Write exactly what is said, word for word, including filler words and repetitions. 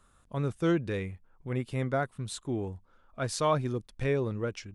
On the third day, when he came back from school, I saw he looked pale and wretched.